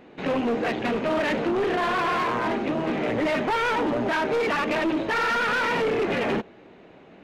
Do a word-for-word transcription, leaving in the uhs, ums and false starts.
Somos las cantoras tu radio, le vamos a ir a cantar.